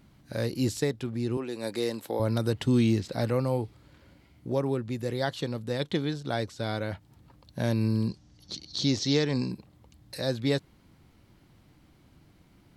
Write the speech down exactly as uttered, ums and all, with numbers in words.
uh, is said to be ruling again for another two years. I don't know what will be the reaction of the activists like Sarah. And she's here in S B S.